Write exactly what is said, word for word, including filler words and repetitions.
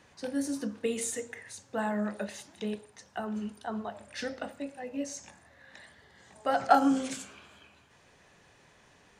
So this is the basic splatter effect, um, um like drip effect, I guess. But um,